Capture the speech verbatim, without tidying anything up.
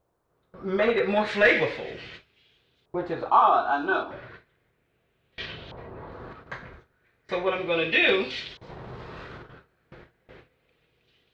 made it more flavorful. Which is odd, I know. So what I'm going to do